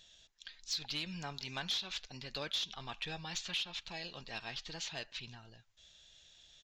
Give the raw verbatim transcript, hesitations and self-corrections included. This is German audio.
Zudem nahm die Mannschaft an der Deutschen Amateurmeisterschaft teil und erreichte das Halbfinale.